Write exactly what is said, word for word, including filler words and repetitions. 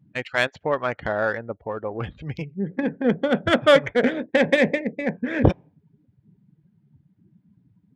I transport my car in the portal with me. Okay.